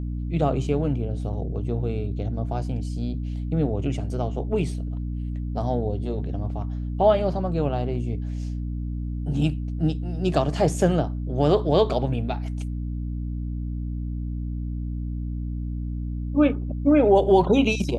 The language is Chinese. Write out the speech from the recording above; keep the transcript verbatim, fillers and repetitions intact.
遇到一些问题的时候，我就会给他们发信息，因为我就想知道说为什么，然后我就给他们发，发完以后他们给我来了一句，你你你搞得太深了，我都我都搞不明白。因为因为我我可以理解，